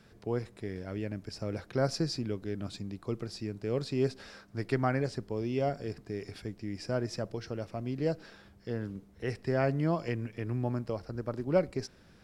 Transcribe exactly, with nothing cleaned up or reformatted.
pues que habían empezado las clases, y lo que nos indicó el presidente Orsi es de qué manera se podía este, efectivizar ese apoyo a la familia en este año en, en un momento bastante particular, que es